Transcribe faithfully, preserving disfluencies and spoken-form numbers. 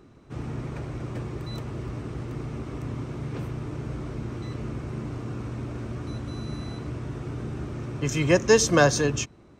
If you get this message,